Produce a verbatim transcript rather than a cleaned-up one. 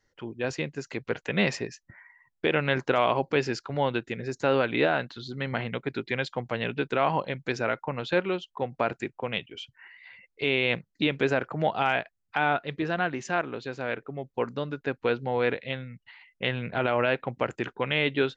tú ya sientes que perteneces, pero en el trabajo pues es como donde tienes esta dualidad, entonces me imagino que tú tienes compañeros de trabajo, empezar a conocerlos, compartir con ellos eh, y empezar como a, a, empieza a analizarlos y a saber como por dónde te puedes mover en, en, a la hora de compartir con ellos,